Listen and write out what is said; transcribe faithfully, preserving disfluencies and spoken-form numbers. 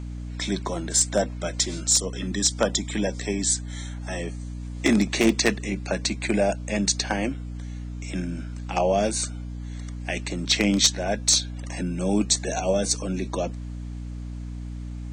click on the start button. So in this particular case, I've indicated a particular end time in hours. I can change that and note the hours only go up